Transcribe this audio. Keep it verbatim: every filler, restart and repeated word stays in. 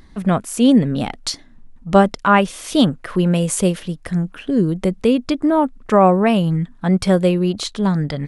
I've not seen them yet, but I think we may safely conclude that they did not draw rein until they reached London.